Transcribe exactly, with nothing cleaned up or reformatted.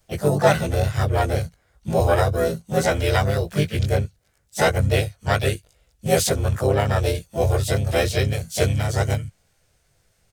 बेखौ गारहोनो हाब्लानो महराबो मोजांनि लामायाव फैफिनगोन। जागोन दे मादै, नेरसोनमोनखौ लानानै महरजों रायज्लायनो जों नाजागोन।